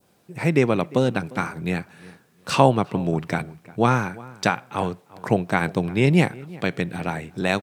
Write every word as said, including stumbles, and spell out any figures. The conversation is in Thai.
ให้ developer ต่างๆเนี่ยเข้ามาประมูลกันว่าจะเอาโครงการตรงนี้เนี่ยไปเป็นอะไรแล้ว